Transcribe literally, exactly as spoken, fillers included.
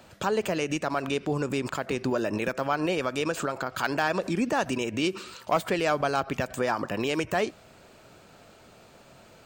පල්ලේ කැලේදී Tamanගේ පුහුණුවීම් කටයුතු වල නිරත වන්නේ. ඒ වගේම ශ්‍රී ලංකා කණ්ඩායම ඉරිදා දිනේදී ඕස්ට්‍රේලියාව බලා පිටත්ව යාමට නියමිතයි.